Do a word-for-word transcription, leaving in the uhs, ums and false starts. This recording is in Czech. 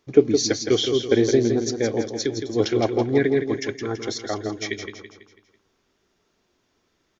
V období se dosud ryze německé ovci utvořila poměrně početná česká menšina.